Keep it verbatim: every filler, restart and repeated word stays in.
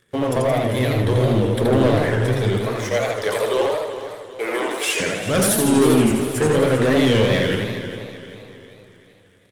هم طبعا ايه عندهم تروما حته اللي كل شويه حد ياخدها ويرميهم في الشارع بس. والفيلم بقى جاي يعني